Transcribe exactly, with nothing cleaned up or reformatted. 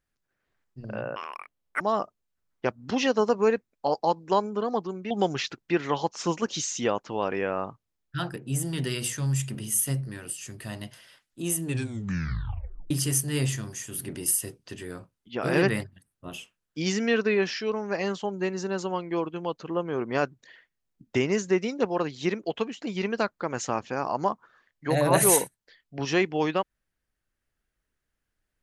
Ee, Hı. ama ya Buca'da da böyle a- adlandıramadığım bir olmamıştık. Bir rahatsızlık hissiyatı var ya. Kanka İzmir'de yaşıyormuş gibi hissetmiyoruz çünkü hani İzmir'in ilçesinde yaşıyormuşuz gibi hissettiriyor. Ya Öyle evet, bir enerji var. İzmir'de yaşıyorum ve en son denizi ne zaman gördüğümü hatırlamıyorum. Ya deniz dediğin de bu arada yirmi otobüsle yirmi dakika mesafe ya. Ama yok abi, o Evet. Buca'yı boydan